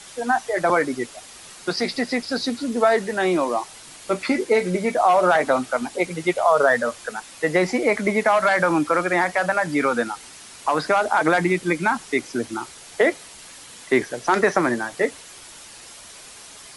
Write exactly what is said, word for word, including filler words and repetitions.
है ना, ये डबल डिजिट है, तो सिक्सटी सिक्स से सिक्स डिवाइड नहीं होगा, तो फिर एक डिजिट और राइट डाउन करना, एक डिजिट और राइट डाउन करना। तो जैसे ही एक डिजिट और राइट डाउन करोगे तो यहाँ क्या देना, जीरो देना, और उसके बाद अगला डिजिट लिखना, सिक्स लिखना। ठीक ठीक सर, शांति समझना है। ठीक।